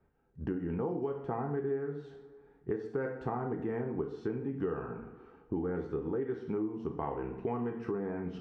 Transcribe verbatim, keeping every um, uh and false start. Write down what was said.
Do you know what time it is? It's that time again with Cindy Gurn, who has the latest news about employment trends,